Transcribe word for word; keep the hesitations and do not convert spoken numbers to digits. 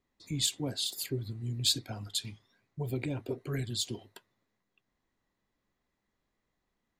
East-west through the municipality, with a gap at Bredasdorp.